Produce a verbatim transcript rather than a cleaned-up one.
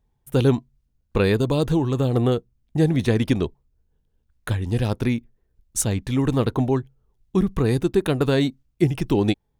സ്ഥലം പ്രേതബാധ ഉള്ളതാണെന്ന് ഞാൻ വിചാരിക്കുന്നു. കഴിഞ്ഞ രാത്രി സൈറ്റിലൂടെ നടക്കുമ്പോൾ ഒരു പ്രേതത്തെ കണ്ടതായി എനിക്ക് തോന്നി.